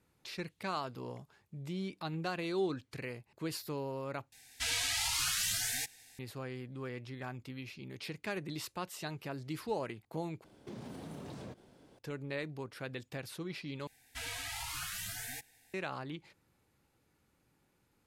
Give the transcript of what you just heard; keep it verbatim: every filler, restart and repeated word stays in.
cercato di andare oltre questo rapporto i suoi due giganti vicini e cercare degli spazi anche al di fuori con third neighbor, cioè del terzo vicino laterali